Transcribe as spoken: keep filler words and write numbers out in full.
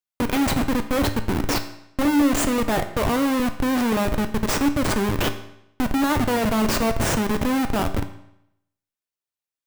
In answer to the first defense, one may say that for all your enthusiasm for the Super Surge, you cannot bear down self-deceited dream profit.